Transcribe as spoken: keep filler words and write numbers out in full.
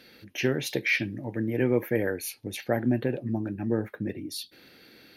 Jurisdiction over Native affairs was fragmented among a number of committees.